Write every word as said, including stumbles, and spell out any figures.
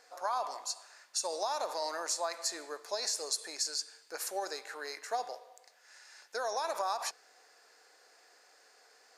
problems. So a lot of owners like to replace those pieces before they create trouble. There are a lot of options.